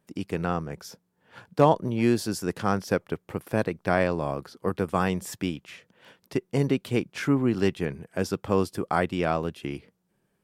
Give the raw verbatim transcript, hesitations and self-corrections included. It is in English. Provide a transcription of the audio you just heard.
the economics. Dalton uses the concept of prophetic dialogues or divine speech to indicate true religion as opposed to ideology.